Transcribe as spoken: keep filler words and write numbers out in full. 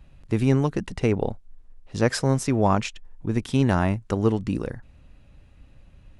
Vivian looked at the table. His Excellency watched, with a keen eye, the little dealer.